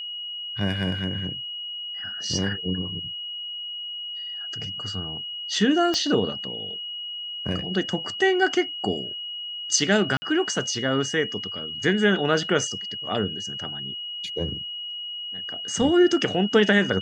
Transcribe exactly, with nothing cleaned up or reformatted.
はいはいはいはい。なるほど。なるほど。あと結構その、集団指導だと、なんはい。か本当に得点が結構違う、学力差違う生徒とか、全然同じクラスの時とかあるんですね、たまに。確かに。なんか、うん。そういう時本当に大変だった。